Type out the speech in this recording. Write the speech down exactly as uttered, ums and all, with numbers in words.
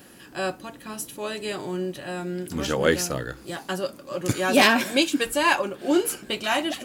äh, Podcast-Folge. Und, ähm, muss ich auch euch sagen. Ja, also, oder, ja, ja. Also mich speziell und uns begleitest